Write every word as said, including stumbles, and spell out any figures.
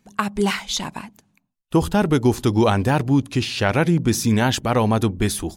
ابله شود. دختر به گفتگو اندر بود که شرری به سینه‌اش برآمد و بسوخت.